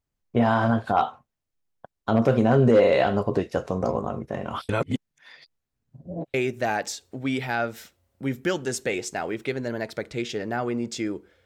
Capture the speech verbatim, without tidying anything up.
いやーなんか、あの時なんであんなこと言っちゃったんだろうな、みたいな。That we have we've built this base now. We've given them an expectation, and now we need to